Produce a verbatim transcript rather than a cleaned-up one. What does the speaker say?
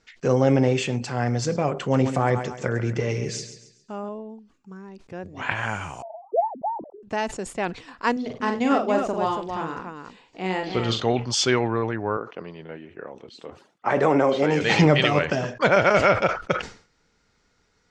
The elimination time is about twenty-five to thirty days. Oh my goodness. Wow. That's astounding. I, kn- I knew it was a long time. And so does Golden Seal really work? I mean, you know, you hear all this stuff. I don't know anything about that.